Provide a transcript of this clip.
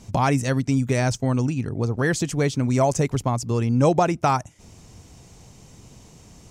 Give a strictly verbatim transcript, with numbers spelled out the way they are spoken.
Body's everything you could ask for in a leader. It was a rare situation, and we all take responsibility. Nobody thought